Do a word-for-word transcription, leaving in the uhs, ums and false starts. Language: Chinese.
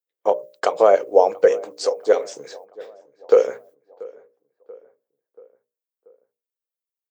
好，赶快往北部走，这样子。对。